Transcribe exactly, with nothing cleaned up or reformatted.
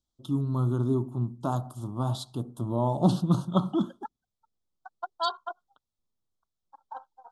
Aqui um magardeu com taco de basquetebol.